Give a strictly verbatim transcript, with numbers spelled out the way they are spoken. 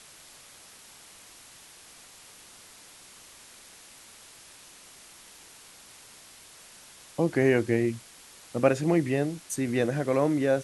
Ok, ok. Me parece muy bien. Si vienes a Colombia,